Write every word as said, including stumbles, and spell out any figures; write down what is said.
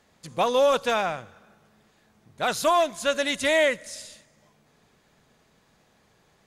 болото, до солнца долететь.